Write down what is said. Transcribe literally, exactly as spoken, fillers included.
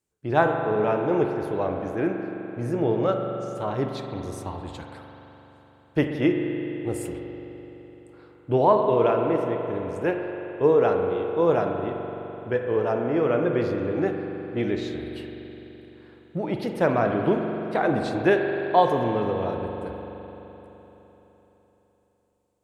Birer öğrenme makinesi olan bizlerin bizim olana sahip çıkmamızı sağlayacak. Peki nasıl? Doğal öğrenme yeteneklerimizle öğrenmeyi, öğrenmeyi ve öğrenmeyi öğrenme becerilerini birleştirdik. Bu iki temel yolun kendi içinde alt adımları da var elbette.